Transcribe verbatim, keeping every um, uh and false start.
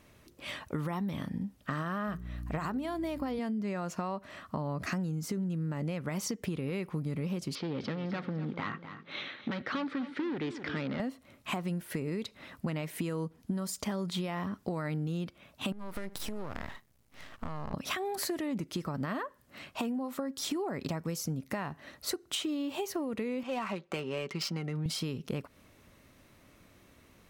라면. 아, 라면에 관련되어서 어, 강인숙님만의 레시피를 공유를 해주실 예정인가 봅니다. My comfort food is kind of having food when I feel nostalgia or need hangover cure. 어, 향수를 느끼거나 hangover cure이라고 했으니까 숙취 해소를 해야 할 때에 드시는 음식에